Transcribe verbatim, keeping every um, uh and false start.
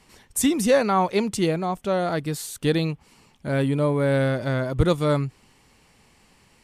It seems here now M T N, after I guess getting, uh, you know, uh, uh, a bit of a